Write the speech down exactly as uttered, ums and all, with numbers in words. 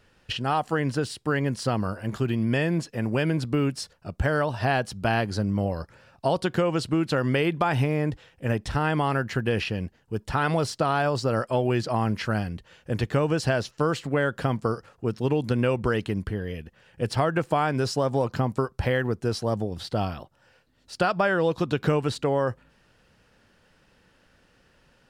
Offerings this spring and summer, including men's and women's boots, apparel, hats, bags, and more. Altacovis boots are made by hand in a time-honored tradition with timeless styles that are always on trend. And Tecovas has first wear comfort with little to no break-in period. It's hard to find this level of comfort paired with this level of style. Stop by your local Tecovas store